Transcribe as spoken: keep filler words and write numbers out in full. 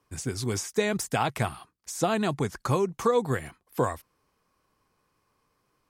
This is with Stamps dot com. Sign up with code PROGRAM for our